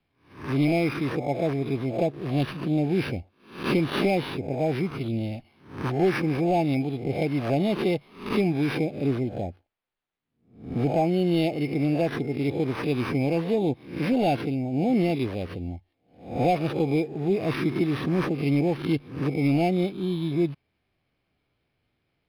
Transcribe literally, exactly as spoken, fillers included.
занимающиеся показывают результат значительно выше. Чем чаще, продолжительнее, с большим желанием будут проходить занятия, тем выше результат. Выполнение рекомендаций по переходу к следующему разделу желательно, но не обязательно. Важно, чтобы вы ощутили смысл тренировки запоминания и ее